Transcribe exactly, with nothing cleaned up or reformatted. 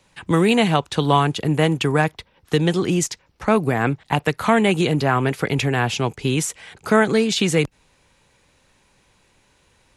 Marina helped to launch and then direct the Middle East program at the Carnegie Endowment for International Peace. Currently, she's a